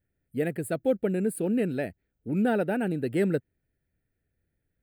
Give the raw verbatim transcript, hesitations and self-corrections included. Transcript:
எனக்கு சப்போர்ட் பண்ணுன்னு சொன்னேன்ல, உன்னால தான் நான் இந்த கேம்ல